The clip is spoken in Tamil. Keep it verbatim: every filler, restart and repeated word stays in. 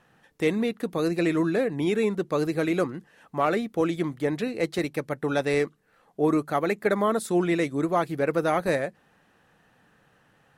தென்மேற்கு பகுதிகளிலுள்ள நீரைந்து பகுதிகளிலும் மழை பொழியும் என்று எச்சரிக்கப்பட்டுள்ளது. ஒரு கவலைக்கிடமான சூழ்நிலை உருவாகி வருவதாக